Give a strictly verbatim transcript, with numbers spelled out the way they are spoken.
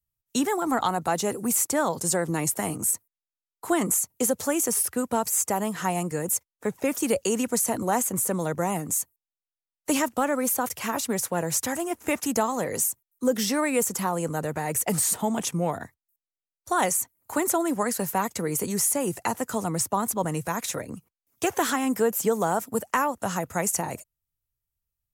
Even when we're on a budget, we still deserve nice things. Quince is a place to scoop up stunning high-end goods for fifty to eighty percent less than similar brands. They have buttery soft cashmere sweaters starting at fifty dollars, luxurious Italian leather bags, and so much more. Plus, Quince only works with factories that use safe, ethical, and responsible manufacturing. Get the high-end goods you'll love without the high price tag.